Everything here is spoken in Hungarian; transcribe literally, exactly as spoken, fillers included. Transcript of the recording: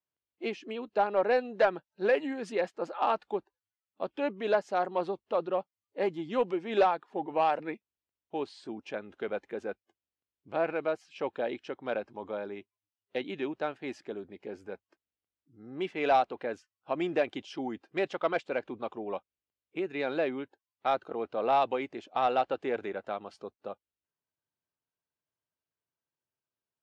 és miután a rendem legyőzi ezt az átkot, a többi leszármazottadra egy jobb világ fog várni. Hosszú csend következett. Barnabas sokáig csak merett maga elé. Egy idő után fészkelődni kezdett. Miféle átok ez, ha mindenkit sújt? Miért csak a mesterek tudnak róla? Adrian leült, átkarolta a lábait, és állát a térdére támasztotta.